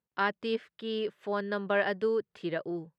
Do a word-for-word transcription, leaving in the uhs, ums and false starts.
ꯑꯥꯇꯤꯐꯀꯤ phone number ꯑꯗꯨ ꯊꯤꯔꯛꯎ꯫